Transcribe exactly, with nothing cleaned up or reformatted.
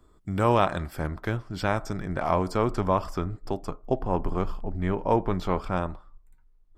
Noah en Femke zaten in de auto te wachten tot de ophaalbrug opnieuw open zou gaan.